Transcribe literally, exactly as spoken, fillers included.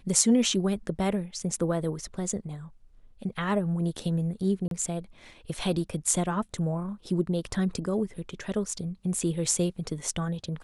The sooner she went, the better, since the weather was pleasant now. And Adam, when he came in the evening, said if Hetty could set off tomorrow, he would make time to go with her to Treddleston and see her safe into the Stoniton